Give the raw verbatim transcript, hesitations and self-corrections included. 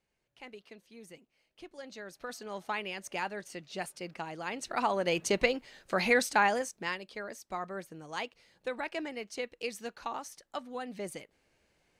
Can be confusing. Kiplinger's Personal Finance gathered suggested guidelines for holiday tipping for hairstylists, manicurists, barbers, and the like. The recommended tip is the cost of one visit.